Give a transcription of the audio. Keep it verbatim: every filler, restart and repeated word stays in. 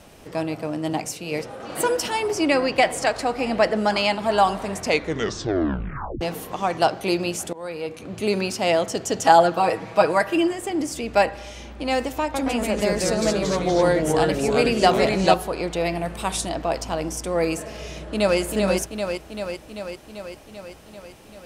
We're going to go in the next few years. Sometimes, you know, we get stuck talking about the money and how long things take. Goodness. We have a hard luck, gloomy story, a gloomy tale to, to tell about, about working in this industry, but you know, the fact remains that there are so many rewards, and if you really love it and love what you're doing and are passionate about telling stories, you know, it's, you know, it's, you know, it, you know, it, you know, it, you know, it, you know, it, you know, it, you know, it.